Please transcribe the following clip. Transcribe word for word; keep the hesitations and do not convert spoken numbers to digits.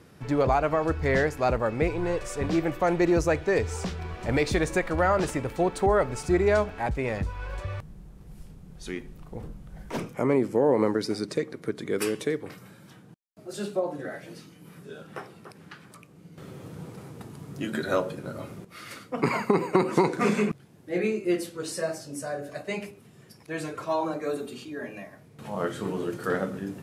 do a lot of our repairs, a lot of our maintenance, and even fun videos like this. And make sure to stick around to see the full tour of the studio at the end. Sweet. Cool. How many Voro members does it take to put together a table? Let's just follow the directions. Yeah. You could help, you know. Maybe it's recessed inside of, I think there's a column that goes up to here and there. Oh, our tools are crap, dude.